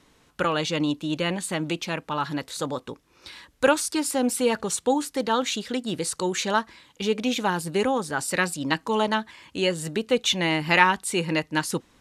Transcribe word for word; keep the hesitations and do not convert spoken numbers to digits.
Proležený týden jsem vyčerpala hned v sobotu. Prostě jsem si jako spousty dalších lidí vyzkoušela, že když vás viróza srazí na kolena, je zbytečné hrát si hned na sup.